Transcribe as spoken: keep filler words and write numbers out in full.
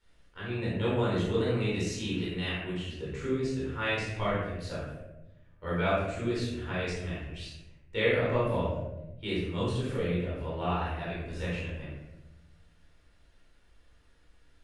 I mean that no one is willingly deceived in that which is the truest and highest part of himself, or about the truest and highest matters. There, above all, he is most afraid of a lie having possession of him.